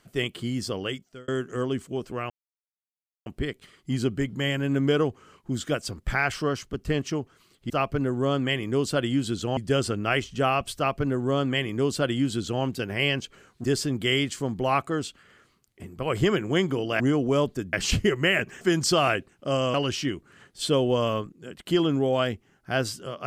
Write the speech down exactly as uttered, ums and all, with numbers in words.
I think he's a late third, early fourth round pick. He's a big man in the middle who's got some pass rush potential. He's stopping the run. Man, he knows how to use his arms. He does a nice job stopping the run. Man, he knows how to use his arms and hands, disengage from blockers. And, boy, him and Wingo last real well to last year. Man, inside uh, L S U. So uh, Keelan Roy has uh,